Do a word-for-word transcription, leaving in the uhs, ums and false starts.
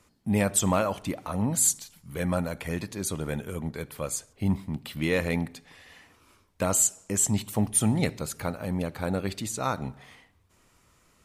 Naja, zumal auch die Angst, wenn man erkältet ist oder wenn irgendetwas hinten quer hängt, dass es nicht funktioniert. Das kann einem ja keiner richtig sagen.